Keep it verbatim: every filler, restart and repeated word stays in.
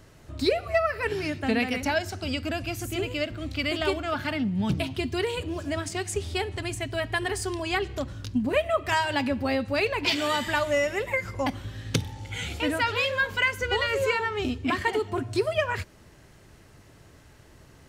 ¿Qué voy a bajar mi estándar? Pero hay cachado eso, yo creo que eso ¿Sí? tiene que ver con querer la una bajar el moño. Es que tú eres demasiado exigente, me dice, tus estándares son muy altos. Bueno, cada la que puede, puede, y la que no aplaude desde lejos. Pero, esa misma frase me la decían a mí. Baja tú, ¿por qué voy a bajar?